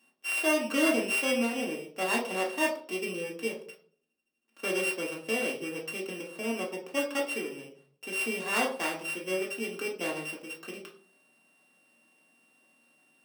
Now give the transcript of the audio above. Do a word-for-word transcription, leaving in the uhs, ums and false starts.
so good and so mannerly that I cannot help giving you a gift. For this was a fairy who had taken the form of a poor countrywoman to see how far the civility and good manners of his pretty